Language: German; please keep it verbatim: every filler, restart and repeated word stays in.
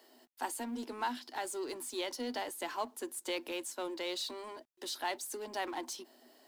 Was haben die gemacht? Also in Seattle, da ist der Hauptsitz der Gates Foundation, beschreibst du in deinem Artikel,